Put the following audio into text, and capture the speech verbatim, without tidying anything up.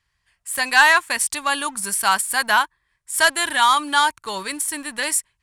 سنگایا فیسٹیولُک زٕ ساس سداہ صدر رام ناتھ کووِنٛد سٕنٛدِ دٔسۍ